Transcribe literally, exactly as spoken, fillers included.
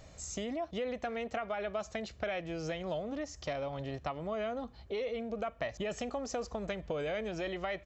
Cília. E ele também trabalha bastante prédios em Londres, que era onde ele estava morando, e em Budapeste. E assim como seus contemporâneos, ele vai